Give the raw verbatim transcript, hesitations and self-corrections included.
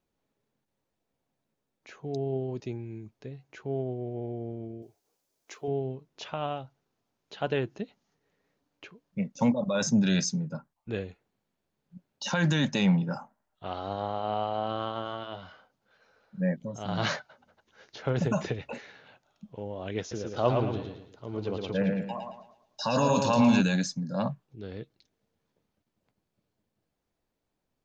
초딩 때? 초, 초, 차, 차될 때? 초, 예, 정답 말씀드리겠습니다. 네. 철들 때입니다. 아, 네, 아, 그렇습니다. 철될 때. 어, 알겠습니다. 다음 문제, 다음 문제 맞춰볼게요. 네, 바로 다음 문제 내겠습니다. 네.